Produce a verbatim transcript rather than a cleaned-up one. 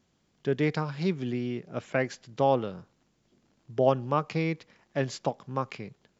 The data heavily affects the dollar, bond market and stock market.